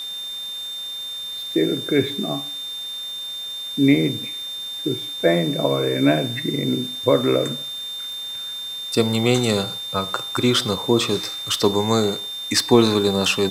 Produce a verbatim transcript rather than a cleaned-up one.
Still Krishna needs to spend our energy in worldly. Тем не менее, Кришна хочет, чтобы мы использовали нашу